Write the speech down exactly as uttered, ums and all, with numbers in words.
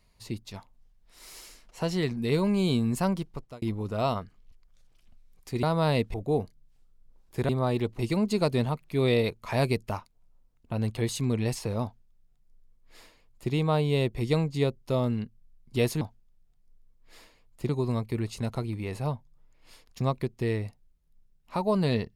수 있죠. 사실 내용이 인상 깊었다기보다 드라마를 보고 드라마를 배경지가 된 학교에 가야겠다라는 결심을 했어요. 드림아이의 배경지였던 예술 드림고등학교를 진학하기 위해서 중학교 때 학원을